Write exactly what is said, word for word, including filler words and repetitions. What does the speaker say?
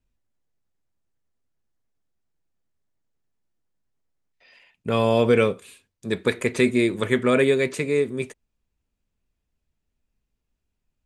No, pero después caché que, por ejemplo, ahora yo caché que mis